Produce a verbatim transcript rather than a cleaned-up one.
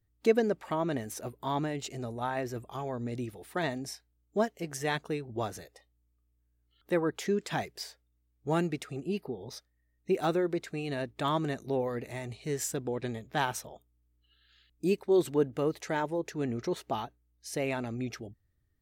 Given the prominence of homage in the lives of our medieval friends, what exactly was it? There were two types, one between equals, the other between a dominant lord and his subordinate vassal. Equals would both travel to a neutral spot, say on a mutual